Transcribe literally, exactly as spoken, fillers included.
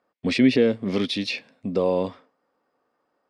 Musimy się wrócić do